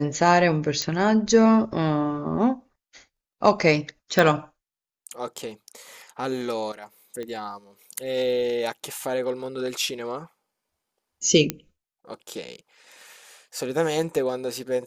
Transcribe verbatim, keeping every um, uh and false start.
Pensare a un personaggio. Oh. Ok, ce l'ho. Ok, allora, vediamo. E ha a che fare col mondo del cinema? Sì. Ok. Solitamente quando si pensa